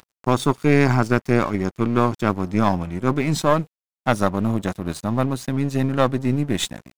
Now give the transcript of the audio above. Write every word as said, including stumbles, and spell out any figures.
پاسخ حضرت آیت الله جوادی آملی را به این سوال از زبان حجت الاسلام و المسلمین زین العابدینی بشنوید.